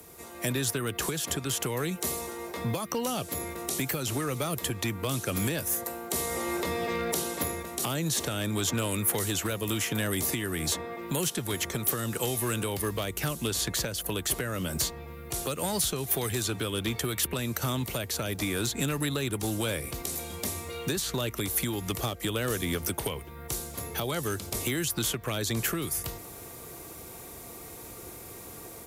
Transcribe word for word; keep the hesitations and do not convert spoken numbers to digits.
And is there a twist to the story? Buckle up, because we're about to debunk a myth. Einstein was known for his revolutionary theories, most of which confirmed over and over by countless successful experiments, but also for his ability to explain complex ideas in a relatable way. This likely fueled the popularity of the quote. However, here's the surprising truth.